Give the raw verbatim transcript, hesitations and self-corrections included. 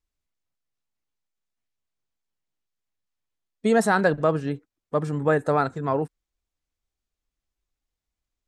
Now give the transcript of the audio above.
في مثلا عندك بابجي، بابجي موبايل طبعا اكيد معروف.